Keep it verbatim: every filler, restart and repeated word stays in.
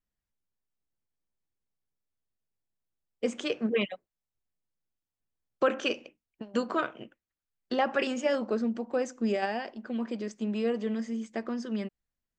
Es que, bueno, porque Duco, la apariencia de Duco es un poco descuidada y como que Justin Bieber, yo no sé si está consumiendo